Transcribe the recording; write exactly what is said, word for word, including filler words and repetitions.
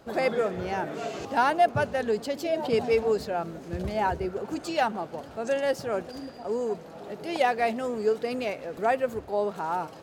ခွဲပြီးတော့မြင်ရမယ်ဒါနဲ့ပတ်သက်လို့ချက်ချင်းဖြေပေးဖို့ဆိုတာမမြင်ရသေးဘူးအခုကြည့်ရမှာပေါ့ဘာဖြစ်လဲဆိုတော့အခုတစ်ရာခိုင်နှုန်းရုပ်သိမ်းတဲ့ right of recall ဟာ